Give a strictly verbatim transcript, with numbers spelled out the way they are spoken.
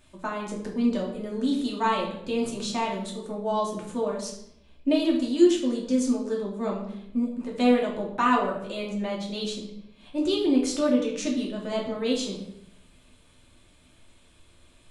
Vines at the window in a leafy riot of dancing shadows over walls and floors, made of the usually dismal little room the veritable bower of Anne's imagination, and even extorted a tribute of admiration.